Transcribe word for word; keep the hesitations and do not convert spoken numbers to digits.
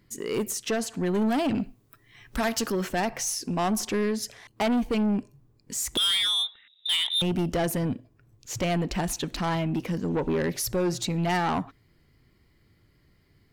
It's just really lame. Practical effects, monsters, anything scale maybe doesn't stand the test of time because of what we are exposed to now.